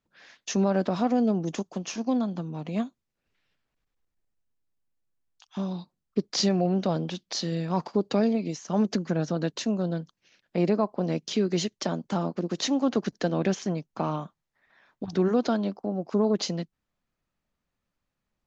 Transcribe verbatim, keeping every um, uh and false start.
주말에도 하루는 무조건 출근한단 말이야? 아, 그치. 몸도 안 좋지. 아, 그것도 할 얘기 있어. 아무튼 그래서 내 친구는 이래갖고는 애 키우기 쉽지 않다. 그리고 친구도 그땐 어렸으니까 뭐 놀러 다니고 뭐 그러고 지냈.